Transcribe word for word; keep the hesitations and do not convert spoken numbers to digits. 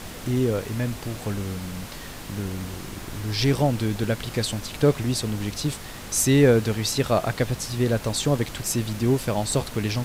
et, euh, et même pour le, le, le gérant de, de l'application TikTok, lui son objectif c'est euh, de réussir à, à captiver l'attention avec toutes ces vidéos, faire en sorte que les gens